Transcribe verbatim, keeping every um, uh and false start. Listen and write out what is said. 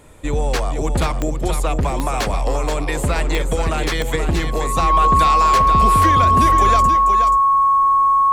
Yoa, utakupusa pamawa olondesaje bola ndefe nyimbo za matala kufila nyimbo ya